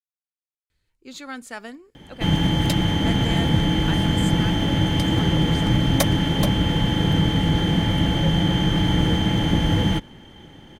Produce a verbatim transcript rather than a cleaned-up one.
Usually around seven. Okay. And then I have a snack